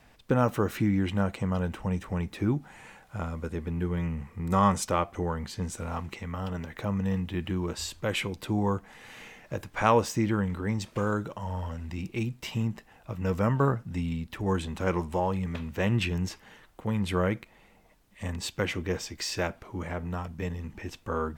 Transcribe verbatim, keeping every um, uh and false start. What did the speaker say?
It's been out for a few years now. It came out in twenty twenty-two. Uh, but they've been doing non-stop touring since that album came out, and they're coming in to do a special tour at the Palace Theater in Greensburg on the eighteenth of November. The tour is entitled Volume and Vengeance, Queensryche, and special guests Accept, who have not been in Pittsburgh